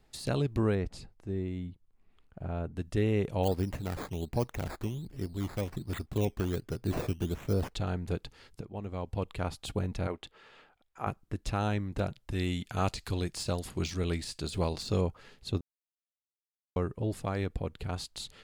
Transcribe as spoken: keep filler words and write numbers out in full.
celebrate the uh, the day of international podcasting, we felt it was appropriate that this would be the first time that, that one of our podcasts went out at the time that the article itself was released as well. So, so for All Fire podcasts,